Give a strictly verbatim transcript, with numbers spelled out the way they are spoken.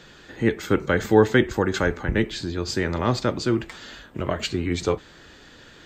eight foot by four feet, forty-five pound each, as you'll see in the last episode, and I've actually used up